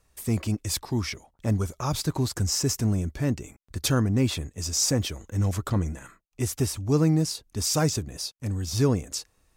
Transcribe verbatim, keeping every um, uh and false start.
Thinking is crucial, and with obstacles consistently impending, determination is essential in overcoming them. It's this willingness, decisiveness, and resilience